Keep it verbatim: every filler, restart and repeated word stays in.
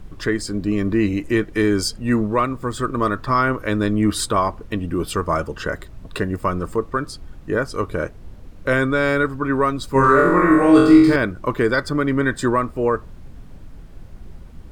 chase in D and D, it is you run for a certain amount of time and then you stop and you do a survival check. Can you find their footprints? Yes? Okay. And then everybody runs for... Everybody roll a D ten. Okay, that's how many minutes you run for.